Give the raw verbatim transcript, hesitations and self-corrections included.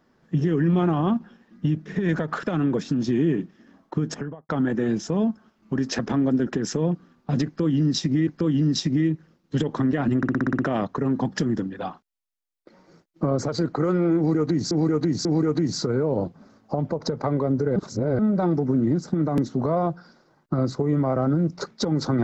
이게 얼마나 이 폐해가 크다는 것인지 그 절박감에 대해서 우리 재판관들께서 아직도 인식이 또 인식이 부족한 게 아닌가 그런 걱정이 듭니다. 어, 사실 그런 우려도 있어, 우려도 있어, 우려도 있어요. 헌법재판관들의 상당 부분이 상당수가 소위 말하는 특정 성향